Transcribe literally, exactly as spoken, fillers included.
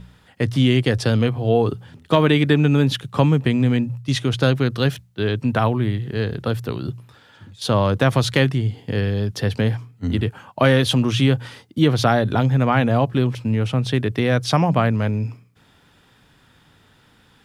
at de ikke er taget med på råd. Det kan godt være, det ikke er dem, der nødvendigvis skal komme med pengene, men de skal jo stadigvæk drift, øh, den daglige øh, drift derude. Så derfor skal de øh, tages med mm. i det. Og ja, som du siger, i og for sig, langt hen ad vejen er oplevelsen jo sådan set, at det er et samarbejde, man